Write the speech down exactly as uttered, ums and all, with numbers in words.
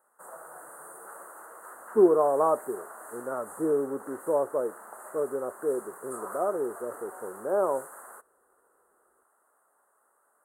threw it all out there. And now I'm dealing with this. So I was like, so then I said the thing about it is, I said, so now